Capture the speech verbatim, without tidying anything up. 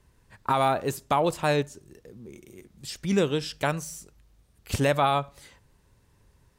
Aber es baut halt spielerisch ganz clever